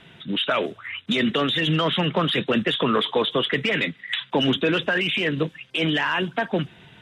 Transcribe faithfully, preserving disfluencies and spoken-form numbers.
Gustavo, y entonces no son consecuentes con los costos que tienen. Como usted lo está diciendo, en la alta competencia